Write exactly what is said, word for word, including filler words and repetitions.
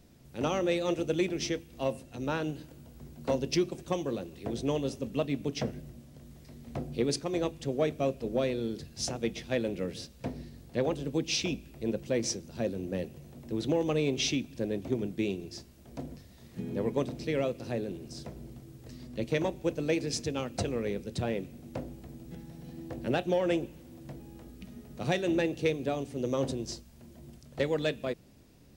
An army under the leadership of a man called the Duke of Cumberland. He was known as the Bloody Butcher. He was coming up to wipe out the wild, savage Highlanders. They wanted to put sheep in the place of the Highland men. There was more money in sheep than in human beings. They were going to clear out the Highlands. They came up with the latest in artillery of the time. And that morning, the Highland men came down from the mountains. They were led by